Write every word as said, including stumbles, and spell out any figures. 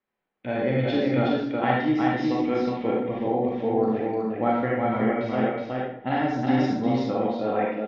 Uh, images, uh, I T I T software before before like wireframing my website, and it has a decent R O S though. So like